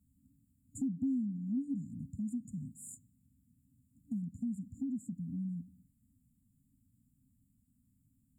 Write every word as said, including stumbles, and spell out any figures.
To be rooted, present tense, and present participle only.